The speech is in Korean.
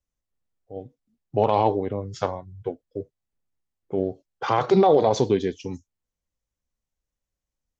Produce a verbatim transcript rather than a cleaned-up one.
어, 뭐라 하고 이런 사람도 없고, 또 다 끝나고 나서도 이제 좀